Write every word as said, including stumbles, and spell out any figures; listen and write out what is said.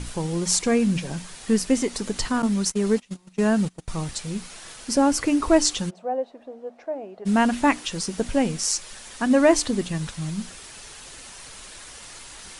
Paul, a stranger, whose visit to the town was the original germ of the party, was asking questions relative to the trade and manufactures of the place, and the rest of the gentlemen,